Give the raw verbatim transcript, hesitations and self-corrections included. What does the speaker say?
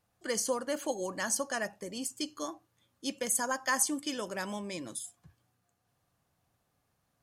compresor de fogonazo característico y pesaba casi un kilogramo menos.